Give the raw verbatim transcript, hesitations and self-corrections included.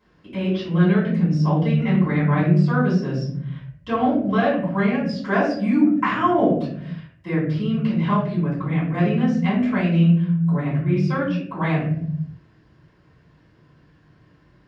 H. Leonard Consulting and Grant Writing Services. Don't let grants stress you out. Their team can help you with grant readiness and training, grant research, grant